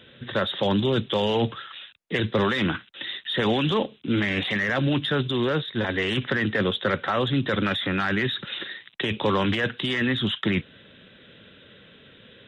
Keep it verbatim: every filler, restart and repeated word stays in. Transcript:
trasfondo de todo el problema. Segundo, me genera muchas dudas la ley frente a los tratados internacionales que Colombia tiene suscritos